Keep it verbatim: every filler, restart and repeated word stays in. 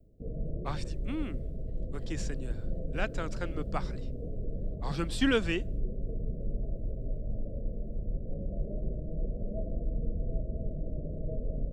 Alors je dis, hum, ok Seigneur, là tu es en train de me parler. Alors je me suis levé.